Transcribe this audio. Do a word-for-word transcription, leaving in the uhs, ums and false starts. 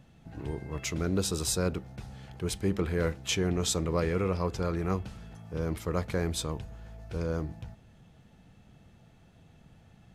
were tremendous. As I said, there was people here cheering us on the way out of the hotel, you know, um, for that game. So. Um,